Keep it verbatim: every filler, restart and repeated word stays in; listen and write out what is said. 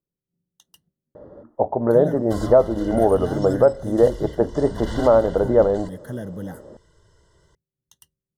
Ho completamente dimenticato di rimuoverlo prima di partire e per tre settimane praticamente